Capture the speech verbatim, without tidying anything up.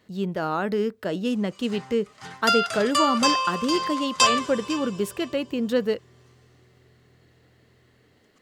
இந்த ஆடு கையை நக்கிவிட்டு, அதைக் கழுவாமல் அதே கையைப் பயன்படுத்தி ஒரு பிஸ்கட்டை தின்றது.